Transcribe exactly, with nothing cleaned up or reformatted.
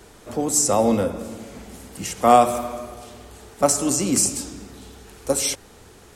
Posaune, die sprach: Was du siehst, das